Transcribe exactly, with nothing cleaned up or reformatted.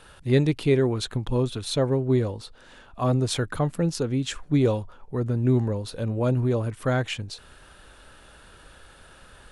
The indicator was composed of several wheels. On the circumference of each wheel were the numerals, and one wheel had fractions.